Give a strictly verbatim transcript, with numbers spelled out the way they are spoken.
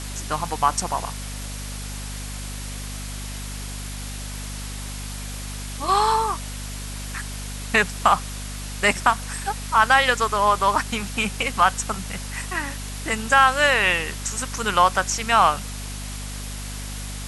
너 한번 맞춰봐봐. 어, 대박. 내가 안 알려줘도 너가 이미 맞췄네. 된장을 두 스푼을 넣었다 치면